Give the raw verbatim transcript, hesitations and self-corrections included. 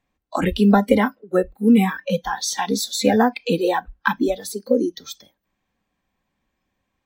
Horrekin batera, webgunea eta sare sozialak ere abiaraziko dituzte.